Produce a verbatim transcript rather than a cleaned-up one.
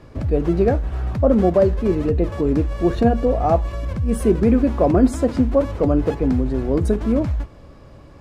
कर दीजिएगा। और मोबाइल की रिलेटेड कोई भी क्वेश्चन है तो आप इस वीडियो के कमेंट सेक्शन पर कमेंट करके मुझे बोल सकती हो।